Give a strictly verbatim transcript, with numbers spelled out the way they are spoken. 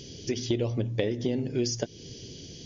sich jedoch mit Belgien, Österreich